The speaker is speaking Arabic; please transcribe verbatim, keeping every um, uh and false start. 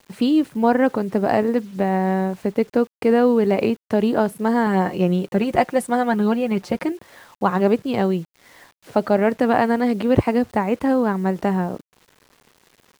في في مرة كنت بقلب آه، في تيك توك كده، ولقيت طريقة اسمها يعني طريقة أكلة اسمها منغوليان تشيكن، وعجبتني قوي. فقررت بقى ان انا هجيب الحاجة بتاعتها وعملتها.